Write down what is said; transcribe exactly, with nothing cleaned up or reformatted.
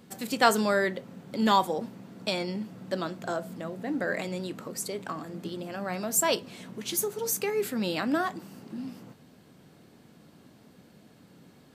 fifty thousand word novel in the month of November, and then you post it on the NaNoWriMo site, which is a little scary for me. I'm not...